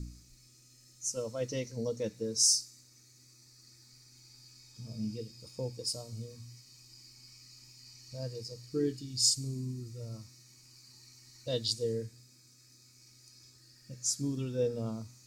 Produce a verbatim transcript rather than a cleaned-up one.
So if I take a look at this, let me get the focus on here. That is a pretty smooth uh, edge there. It's smoother than uh,